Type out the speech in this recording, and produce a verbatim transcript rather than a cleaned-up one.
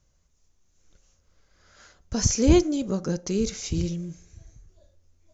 последний богатырь фильм